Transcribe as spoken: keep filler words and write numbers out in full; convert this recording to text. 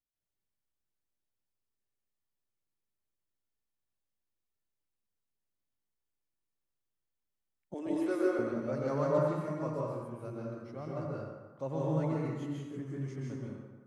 Onu izlemedim ya. Ben yabancı film fantasisi zannettim şu anda da. Kafam ona gelince hiç filmi düşünmedim.